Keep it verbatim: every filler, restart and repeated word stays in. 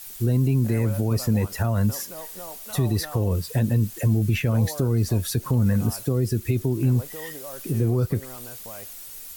lending their voice and their talents no, no, no, no, to this no. cause. And, and, and we'll be showing stories of Sekun and the stories of people in the work of...